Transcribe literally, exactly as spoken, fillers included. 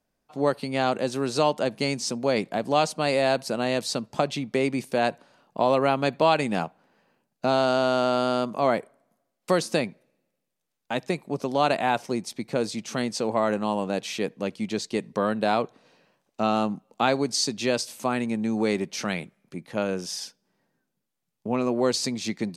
working out. As a result, I've gained some weight. I've lost my abs, and I have some pudgy baby fat all around my body now. Um, all right. First thing, I think with a lot of athletes, because you train so hard and all of that shit, like you just get burned out, um, I would suggest finding a new way to train, because one of the worst things you can